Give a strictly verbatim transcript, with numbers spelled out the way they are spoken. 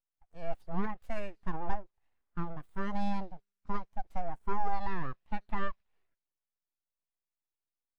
if you want to promote on the front end, connect it to a phone or a pickup,